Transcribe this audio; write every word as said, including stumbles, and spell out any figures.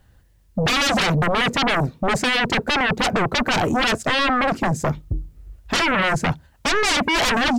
daraja da martabar masarautar Kano ta ɗaukaka a iya tsawon mulkinsa. Haihuwarsa: an haifi Alhaji